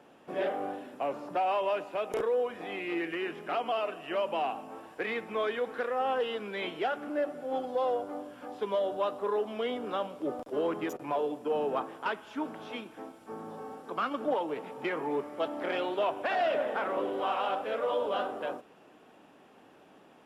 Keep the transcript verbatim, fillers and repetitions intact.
Осталося, друзі, лиш Камарджоба. Рідної України як не було. Снова к румынам уходит Молдова, а чукчи монголы берут под крыло. Эй, рулаты, рулаты.